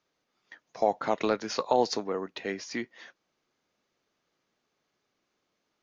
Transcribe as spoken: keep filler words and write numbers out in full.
Pork cutlet is also very tasty.